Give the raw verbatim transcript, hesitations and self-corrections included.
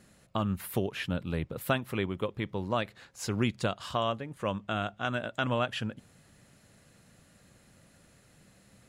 unfortunately. But thankfully, we've got people like Sarita Harding from uh, Animal Action